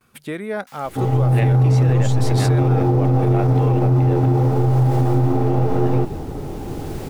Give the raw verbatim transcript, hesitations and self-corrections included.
Ευκαιρία αυτού του αφιέρωματος σε σένα.